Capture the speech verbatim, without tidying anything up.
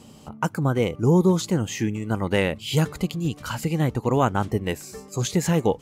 あくまで労働しての収入なので、飛躍的に稼げないところは難点です。そして最後、